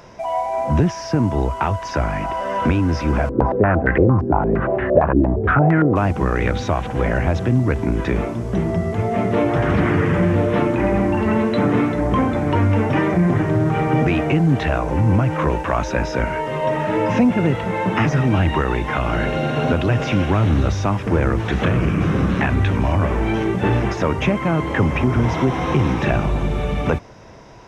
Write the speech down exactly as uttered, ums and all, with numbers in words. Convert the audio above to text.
This symbol outside means you have the standard inside that an entire library of software has been written to. The Intel microprocessor. Think of it as a library card that lets you run the software of today and tomorrow. So check out computers with Intel.